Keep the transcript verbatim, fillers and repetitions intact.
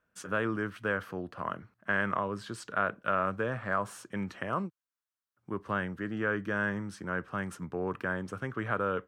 So they lived there full time. And I was just at uh, their house in town. We were playing video games, you know, playing some board games. I think we had a